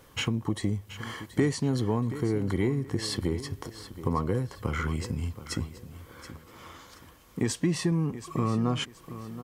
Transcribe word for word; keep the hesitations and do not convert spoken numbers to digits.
В нашем пути песня звонкая греет и светит, помогает по жизни идти. Из писем наш